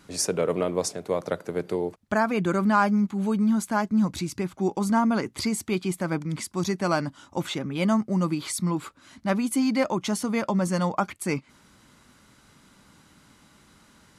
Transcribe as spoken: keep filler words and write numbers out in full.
že se dorovnat vlastně tu atraktivitu. Právě dorovnání původního státního příspěvku oznámili tři z pěti stavebních spořitelen, ovšem jenom u nových smluv. Navíc jde o časově omezenou akci.